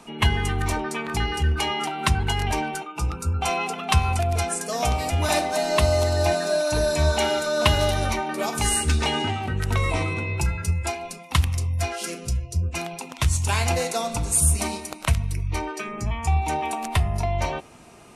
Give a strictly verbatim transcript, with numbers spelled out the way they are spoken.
Stranded on the sea.